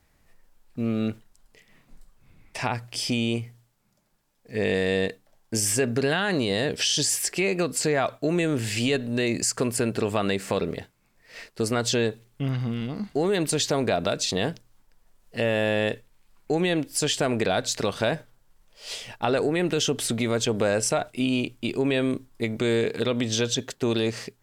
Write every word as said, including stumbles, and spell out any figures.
taki yy, zebranie wszystkiego, co ja umiem w jednej skoncentrowanej formie. To znaczy mhm. umiem coś tam gadać, nie? E, umiem coś tam grać trochę, ale umiem też obsługiwać O B S a i, i umiem jakby robić rzeczy, których